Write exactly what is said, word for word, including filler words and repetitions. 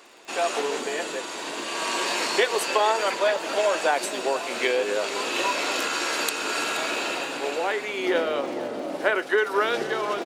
Up a little bit, but it was fun. I'm glad the car is actually working good. Yeah. Well, Whitey uh, had a good run going.